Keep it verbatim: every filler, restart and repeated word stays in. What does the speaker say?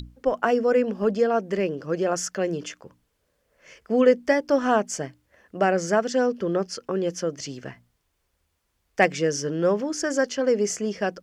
po Ivorym hodila drink, hodila skleničku. Kvůli této hádce bar zavřel tu noc o něco dříve. Takže znovu se začaly vyslýchat